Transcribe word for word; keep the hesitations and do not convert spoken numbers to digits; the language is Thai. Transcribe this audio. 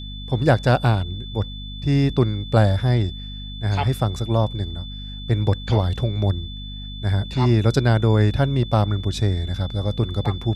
ผมอยากจะอ่านบทที่ตุลแปลให้นะฮะให้ฟังสักรอบหนึ่งเนาะเป็นบทถวายธงมนต์นะฮะที่รจนาโดยท่านมีปาล์ม เรินโปเช่นะครับแล้วก็ตุลก็เป็นผู้